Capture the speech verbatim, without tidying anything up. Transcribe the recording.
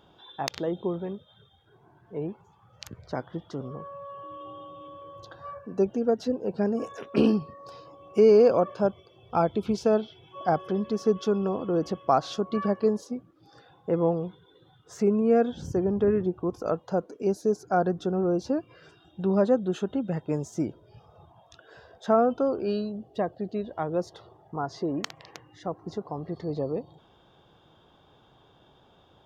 Apply করবেন এই চাকরির জন্য। দেখতেই পাচ্ছেন এখানে এ অর্থাৎ আর্টিফিশার অ্যাপ্রেন্টিসের জন্য রয়েছে পাঁচশোটি ভ্যাকেন্সি এবং সিনিয়র সেকেন্ডারি রিক্রুটস অর্থাৎ এসএসআর এর জন্য রয়েছে দু হাজার দুশোটি ভ্যাকেন্সি। সাধারণত এই চাকরিটির আগস্ট মাসেই সব কিছু কমপ্লিট হয়ে যাবে।